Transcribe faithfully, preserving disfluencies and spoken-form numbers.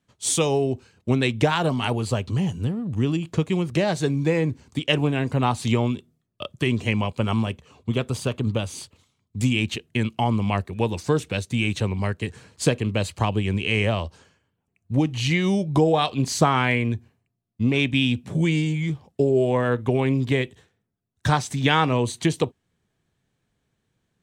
So when they got him, I was like, man, they're really cooking with gas. And then the Edwin Encarnacion thing came up, and I'm like, we got the second best D H in on the market. Well, the first best D H on the market, second best probably in the A L. Would you go out and sign maybe Puig or go and get Castellanos just to